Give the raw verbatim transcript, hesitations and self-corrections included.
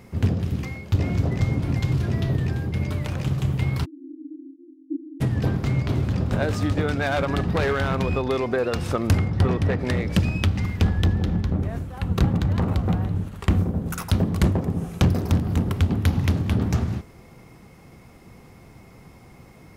As you're doing that, I'm going to play around with a little bit of some little techniques.